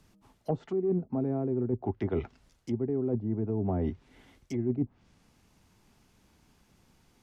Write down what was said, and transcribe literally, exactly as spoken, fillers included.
Australian മലയാളികളുടെ കുട്ടികൾ ഇവിടെയുള്ള ജീവിതവുമായി ഇഴുകി